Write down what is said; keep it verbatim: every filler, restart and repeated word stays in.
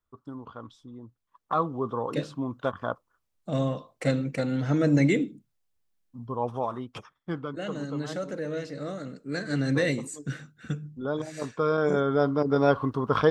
اتنين وخمسين اول رئيس كان منتخب. اه كان كان محمد نجيب. برافو عليك. ده لا، انت انا انا شاطر متميز. يا باشا، اه لا انا ده انت دايس. لا لا ده انت ده, ده, ده انا كنت متخيل